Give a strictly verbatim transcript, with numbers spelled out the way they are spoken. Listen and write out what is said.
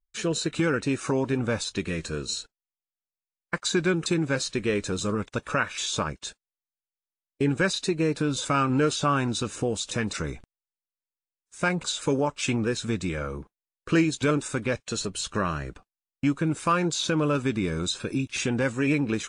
Social Security fraud investigators. Accident investigators are at the crash site. Investigators found no signs of forced entry. Thanks for watching this video. Please don't forget to subscribe. You can find similar videos for each and every English